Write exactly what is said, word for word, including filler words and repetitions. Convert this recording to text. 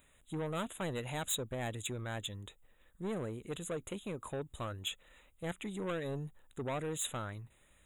You will not find it half so bad as you imagined. Really, it is like taking a cold plunge. After you are in, the water is fine.